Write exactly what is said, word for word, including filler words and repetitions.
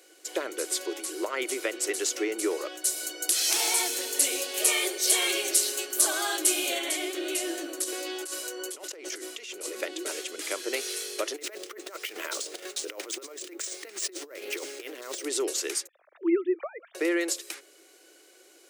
Standards for the live events industry in Europe. Everything can change for me and you. Not a traditional event management company, but an event production house that offers the most extensive range of in-house resources. Wielded by experienced